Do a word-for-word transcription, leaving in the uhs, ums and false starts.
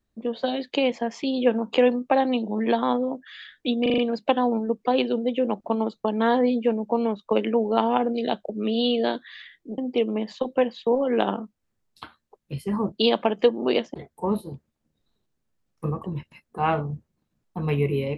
Yo sabes que es así, yo no quiero irme para ningún lado y menos para un lu- país donde yo no conozco a nadie, yo no conozco el lugar ni la comida, sentirme súper sola. Esa es Y aparte voy a hacer, otra cosa. Tú no comes pescado. La mayoría de